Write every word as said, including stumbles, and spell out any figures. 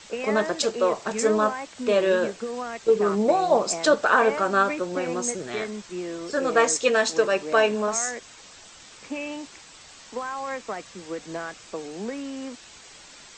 こうなんかちょっと集まってる部分もちょっとあるかなと思いますね。そういうの大好きな人がいっぱいいます。